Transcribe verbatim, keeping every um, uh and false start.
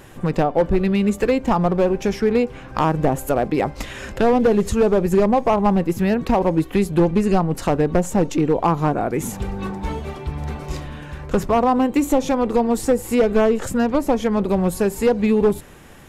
მოითაყოფილი მინისტრი თამარ ბერუჩაშვილი არ დასწრებია. დღევანდელი ცვლილებების გამო პარლამენტის მიერ მთავრობისთვის დობის გამოცხადება საჭირო აღარ არის. დღეს პარლამენტის საშემოდგომო სესია გაიხსნება. საშემოდგომო სესია ბიუროს